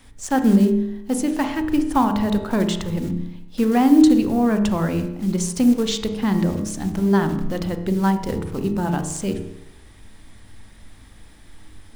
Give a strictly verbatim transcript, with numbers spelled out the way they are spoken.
Suddenly, as if a happy thought had occurred to him, he ran to the oratory and extinguished the candles and the lamp that had been lighted for Ibarra's safe.